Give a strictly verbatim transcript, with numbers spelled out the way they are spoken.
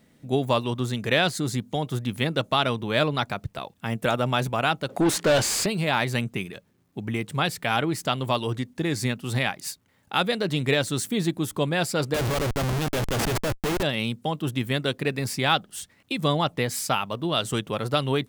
O valor dos ingressos e pontos de venda para o duelo na capital. A entrada mais barata custa cem reais a inteira. O bilhete mais caro está no valor de trezentos reais. A venda de ingressos físicos começa às dez horas da manhã desta sexta-feira em pontos de venda credenciados e vão até sábado às oito horas da noite